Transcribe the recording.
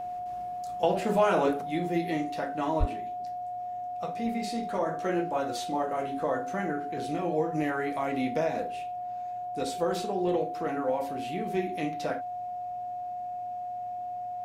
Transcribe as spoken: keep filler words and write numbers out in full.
Ultraviolet U V ink technology. A P V C card printed by the Smart I D card printer is no ordinary I D badge. This versatile little printer offers U V ink technology